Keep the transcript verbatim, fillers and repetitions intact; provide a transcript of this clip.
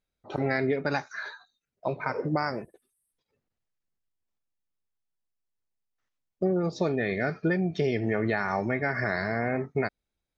ทำงานเยอะไปละต้องพักบ้างเออส่วนใหญ่ก็เล่นเกมยาวๆไม่ก็หาหนัง